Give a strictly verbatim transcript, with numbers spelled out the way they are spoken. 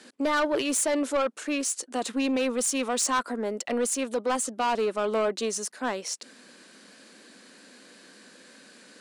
Now will ye send for a priest, that we may receive our sacrament, and receive the blessed body of our Lord Jesus Christ.